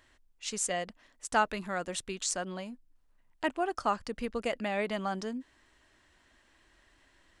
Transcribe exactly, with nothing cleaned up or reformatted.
she said, stopping her other speech suddenly. "At what o'clock do people get married in London?"